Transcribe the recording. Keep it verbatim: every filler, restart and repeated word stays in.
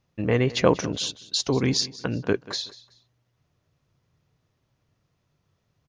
in many children's stories and books.